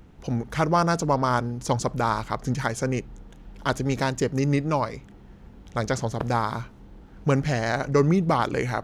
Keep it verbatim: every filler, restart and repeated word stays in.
ผมคาดว่าน่าจะประมาณสองสัปดาห์ครับถึงจะหายสนิทอาจจะมีการเจ็บนิดๆหน่อยหลังจากสองสัปดาห์เหมือนแผลโดนมีดบาดเลยครับ